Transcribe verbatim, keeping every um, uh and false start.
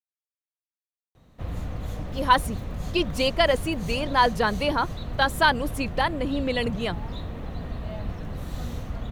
ਕਿਹਾ ਸੀ ਕਿ ਜੇਕਰ ਅਸੀਂ ਦੇਰ ਨਾਲ ਜਾਂਦੇ ਹਾਂ ਤਾਂ ਸਾਨੂੰ ਸੀਟਾਂ ਨਹੀਂ ਮਿਲਣਗੀਆਂ।